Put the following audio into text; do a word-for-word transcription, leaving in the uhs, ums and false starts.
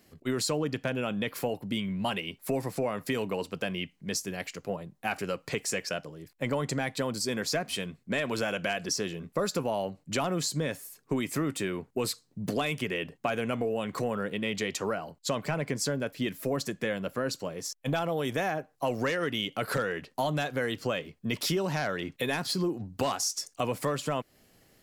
We were solely dependent on Nick Folk being money, four for four on field goals, but then he missed an extra point after the pick six, I believe. And going to Mac Jones' interception, man, was that a bad decision. First of all, Jonnu Smith, who he threw to, was blanketed by their number one corner in A J Terrell. So I'm kind of concerned that he had forced it there in the first place. And not only that, a rarity occurred on that very play. N'Keal Harry, an absolute bust of a first round